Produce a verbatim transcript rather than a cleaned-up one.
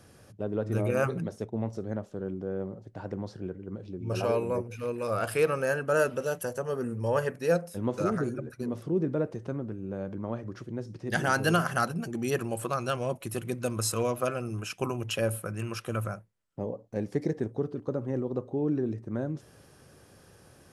لا دلوقتي ده بقى جامد. مسكوه منصب هنا في ال- في الاتحاد المصري لل- ما للالعاب شاء الله، ما الاولمبيه. شاء الله، اخيرا يعني البلد بدات تهتم بالمواهب ديت. ده المفروض حاجه جامده جدا. المفروض البلد تهتم بال- بالمواهب وتشوف الناس احنا بتبقى عندنا احنا عددنا كبير، المفروض عندنا مواهب كتير جدا، بس هو فعلا مش كله متشاف، دي المشكله فعلا. هو الفكره كره القدم هي اللي واخده كل الاهتمام